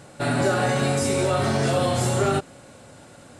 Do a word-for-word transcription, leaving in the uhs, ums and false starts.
ใจที่หวังของเรา